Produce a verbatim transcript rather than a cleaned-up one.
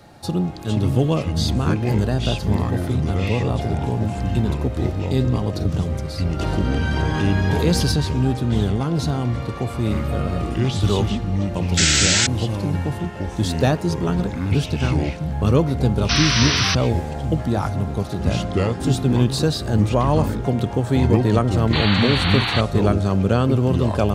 En de volle smaak en de rijpheid van de koffie naar voren laten komen in het kopje eenmaal het gebrand is. De eerste zes minuten moet je langzaam de koffie uh, drogen, want er is vocht in de koffie. Dus tijd is belangrijk, rustig aan, maar ook de temperatuur niet te fel opjagen op korte tijd. Tussen de minuut zes en twaalf komt de koffie, wordt die langzaam ontbolsterd, gaat die langzaam bruiner worden,